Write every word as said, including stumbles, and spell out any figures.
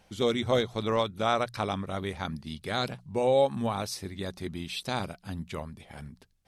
زاری‌های خود را در قلمرو همدیگر با مؤثریت بیشتر انجام دهند.